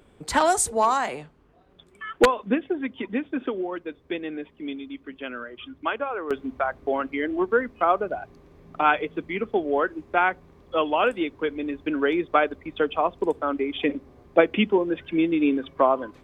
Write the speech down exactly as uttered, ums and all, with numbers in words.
Tell us why. Well, this is a this is a ward that's been in this community for generations. My daughter was, in fact, born here, and we're very proud of that. Uh, it's a beautiful ward. In fact, a lot of the equipment has been raised by the Peace Arch Hospital Foundation by people in this community in this province.